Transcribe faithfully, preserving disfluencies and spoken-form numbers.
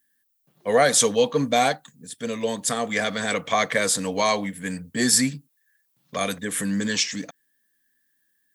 All right, so welcome back. It's been a long time. We haven't had a podcast in a while. We've been busy, a lot of different ministry